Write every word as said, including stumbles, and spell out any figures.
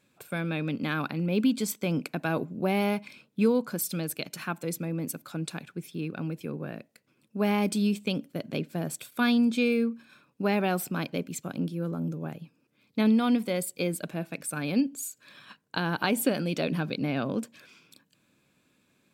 for a moment now and maybe just think about where your customers get to have those moments of contact with you and with your work. Where do you think that they first find you? Where else might they be spotting you along the way? Now, none of this is a perfect science. Uh, I certainly don't have it nailed.